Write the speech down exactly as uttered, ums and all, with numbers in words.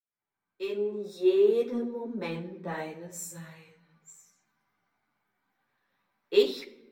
in jedem Moment deines Seins. Ich